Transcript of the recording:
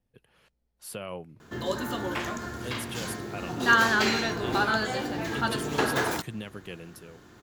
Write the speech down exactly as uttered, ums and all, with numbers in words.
So 어디서 모를까? It's just I don't know. 난 아무래도 말하는 데서 I could never get into.